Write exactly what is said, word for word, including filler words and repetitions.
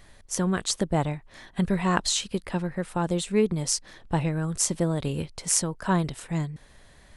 So much the better, and perhaps she could cover her father's rudeness by her own civility to so kind a friend.